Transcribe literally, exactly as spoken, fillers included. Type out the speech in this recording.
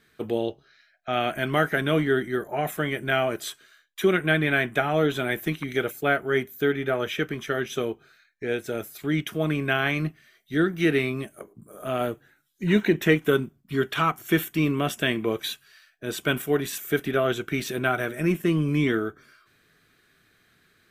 Uh, and Mark, I know you're you're offering it now. It's two hundred ninety-nine dollars, and I think you get a flat rate thirty dollars shipping charge, so it's a three hundred twenty-nine dollars. You're getting, uh, you could take the your top fifteen Mustang books and spend forty dollars, fifty dollars a piece and not have anything near